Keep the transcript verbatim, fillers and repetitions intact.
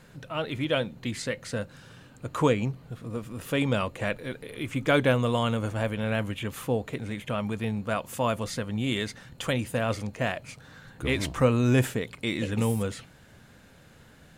If you don't desex a, a queen, the, the female cat, if you go down the line of having an average of four kittens each time within about five or seven years, twenty thousand cats. God. It's prolific. It is enormous.